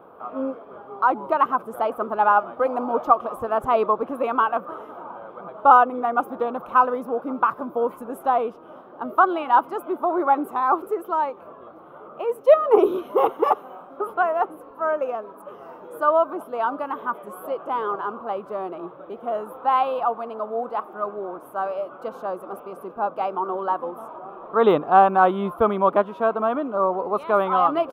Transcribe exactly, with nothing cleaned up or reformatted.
Mm, I'm going to have to say something about bring them more chocolates to their table, because the amount of burning they must be doing of calories walking back and forth to the stage. And funnily enough, just before we went out, it's like, it's Journey. It's like, that's brilliant. So obviously I'm going to have to sit down and play Journey, because they are winning award after award, so it just shows it must be a superb game on all levels. Brilliant. And are you filming more Gadget Show at the moment, or what's yes, going on?